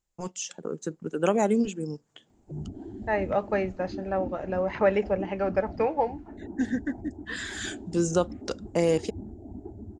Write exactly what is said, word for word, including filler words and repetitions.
بيموتش هت بت بتضربي عليه ومش بيموت. طيب آه كويس ده عشان لو لو ولّيت والّا حاجة وضربتهم. بالضبط. آآ في